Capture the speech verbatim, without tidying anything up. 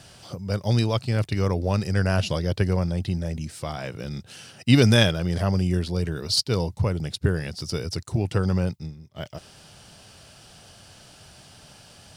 I've been only lucky enough to go to one international. I got to go in nineteen ninety-five. And even then, I mean, how many years later, it was still quite an experience. It's a, it's a cool tournament. And I, I